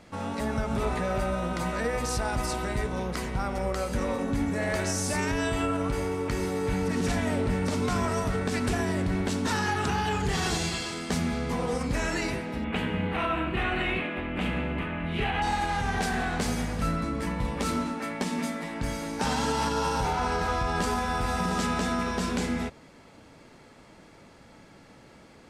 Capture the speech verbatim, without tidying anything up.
In the book of Aesop's fable, I wanna go there soon. Today, tomorrow, today, oh Nelly, oh Nelly, oh Nelly, yeah. Ah.